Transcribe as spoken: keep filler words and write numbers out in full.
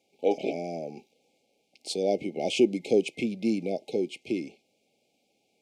Okay. Um, so a lot of people, I should be Coach P D, not Coach P.